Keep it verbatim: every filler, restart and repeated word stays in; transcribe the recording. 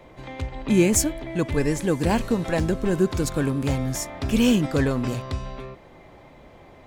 Y eso lo puedes lograr comprando productos colombianos. Cree en Colombia.